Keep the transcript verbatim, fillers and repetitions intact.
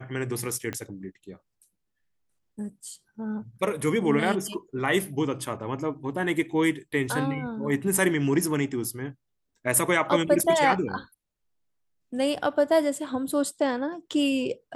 मैंने दूसरा स्टेट से कंप्लीट किया। अच्छा। पर जो भी बोलो यार, उसको लाइफ बहुत अच्छा था, मतलब होता नहीं कि कोई टेंशन नहीं, और इतनी सारी मेमोरीज बनी थी उसमें। ऐसा कोई आपको मेमोरीज कुछ याद है? नहीं, अब पता है जैसे हम सोचते हैं ना कि